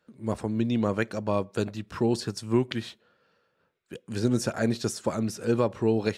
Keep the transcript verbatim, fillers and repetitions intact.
mal vom Mini mal weg, aber wenn die Pros jetzt wirklich, wir, wir sind uns ja einig, dass vor allem das elfer Pro recht